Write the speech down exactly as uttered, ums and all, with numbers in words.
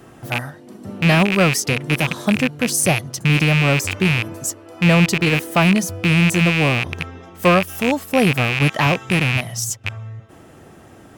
Now roasted with one hundred percent medium roast beans, known to be the finest beans in the world, for a full flavor without bitterness.